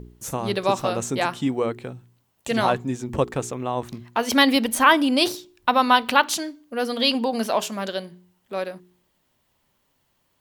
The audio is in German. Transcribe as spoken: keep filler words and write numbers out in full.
Zahl, jede Woche. Zahl, das sind ja. die Keyworker. Die genau. halten diesen Podcast am Laufen. Also ich meine, wir bezahlen die nicht, aber mal klatschen oder so ein Regenbogen ist auch schon mal drin, Leute.